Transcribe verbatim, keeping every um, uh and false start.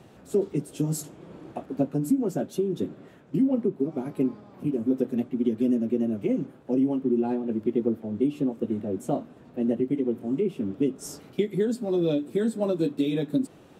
So it's just, uh, the consumers are changing. Do you want to go back and redevelop the connectivity again and again and again, or you want to rely on a repeatable foundation of the data itself? And that repeatable foundation wins. Here, here's one of the here's one of the data concerns.